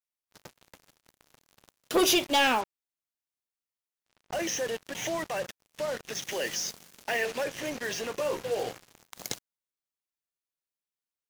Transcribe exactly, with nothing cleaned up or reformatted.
Push it now! I said it before, but start this place. I have my fingers in a boat hole.